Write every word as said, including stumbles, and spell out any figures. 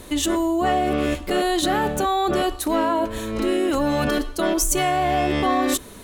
Jouets que j'attends de toi, du haut de ton ciel.